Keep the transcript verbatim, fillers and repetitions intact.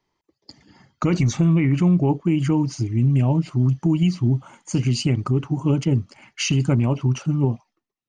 葛井村位于中国贵州紫云苗族布依族自治县格图河镇，是一个苗族村落。